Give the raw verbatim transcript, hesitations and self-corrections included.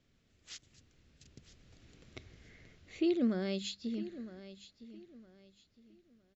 фильмы эйч ди